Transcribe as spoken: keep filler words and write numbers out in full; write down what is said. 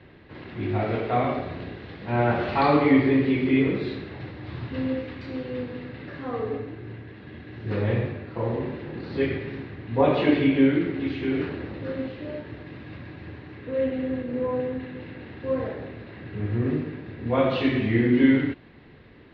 He has a car. Uh, how do you think he feels? He's cold. Yeah, cold, sick. What should he do? He should? He should bring warm water. Mm-hmm. What should you do?